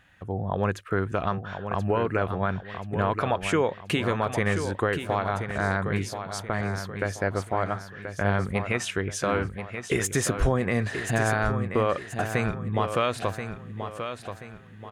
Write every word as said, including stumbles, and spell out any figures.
I wanted to prove that I'm I'm world level, and you know I'll come up short. Kiko Martinez is a great fighter. Um, he's Spain's best ever fighter um, in history. So it's disappointing, um, but I think my first, I think my first, I think.